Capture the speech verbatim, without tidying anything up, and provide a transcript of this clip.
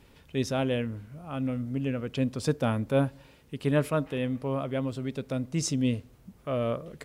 risale all'anno millenovecentosettanta e che nel frattempo abbiamo subito tantissimi uh,